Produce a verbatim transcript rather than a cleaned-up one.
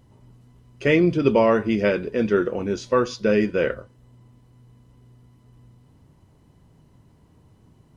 came to the bar he had entered on his first day there.